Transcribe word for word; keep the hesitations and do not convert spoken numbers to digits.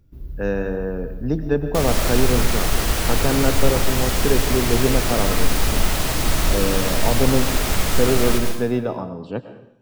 Ee, ligde bu kadar kayırınca hakemler tarafından sürekli lehine karar verilsin. Ee, adımız terör örgütleriyle anılacak.